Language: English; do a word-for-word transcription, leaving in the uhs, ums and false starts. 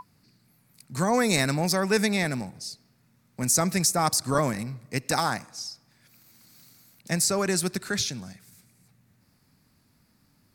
Growing animals are living animals. When something stops growing, it dies. And so it is with the Christian life.